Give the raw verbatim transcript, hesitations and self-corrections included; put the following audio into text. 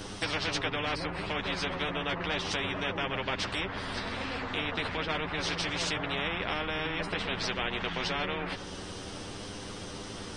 Troszeczkę do lasu wchodzi ze względu na kleszcze i inne tam robaczki i tych pożarów jest rzeczywiście mniej, ale jesteśmy wzywani do pożarów.